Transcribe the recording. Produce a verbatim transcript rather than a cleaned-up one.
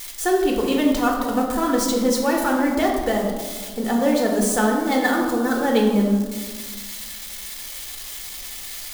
Some people even talked of a promise to his wife on her deathbed, and others of the son and uncle not letting him.